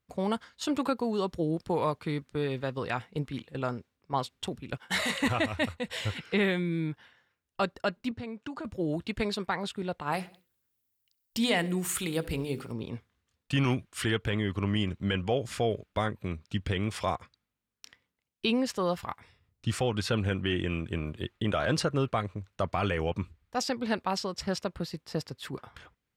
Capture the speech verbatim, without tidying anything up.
kroner, som du kan gå ud og bruge på at købe, hvad ved jeg, en bil eller en, meget, to biler. øhm, og, og de penge, du kan bruge, de penge, som banken skylder dig, de er nu flere penge i økonomien. De er nu flere penge i økonomien, men hvor får banken de penge fra? Ingen steder fra. De får det simpelthen ved en, en, en der er ansat nede i banken, der bare laver dem. Der simpelthen bare sidder og taster på sit tastatur.